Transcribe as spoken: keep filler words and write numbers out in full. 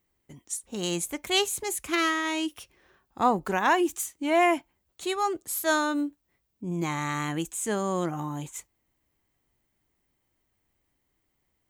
Here's the Christmas cake. Oh, great, yeah. Do you want some? No, it's all right.